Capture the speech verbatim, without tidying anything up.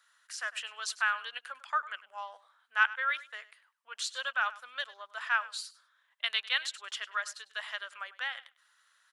Exception was found in a compartment wall, not very thick, which stood about the middle of the house, and against which had rested the head of my bed.